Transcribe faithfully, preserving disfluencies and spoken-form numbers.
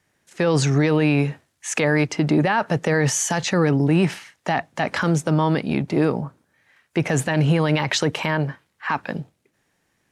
feels really scary to do that, but there is such a relief that, that comes the moment you do, because then healing actually can happen.